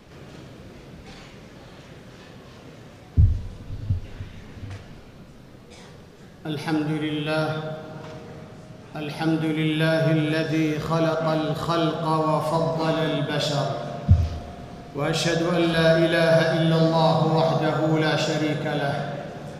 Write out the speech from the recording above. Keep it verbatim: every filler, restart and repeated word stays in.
الحمد لله الحمد لله الذي خلق الخلق وفضل البشر، وأشهد أن لا إله إلا الله وحده لا شريك له،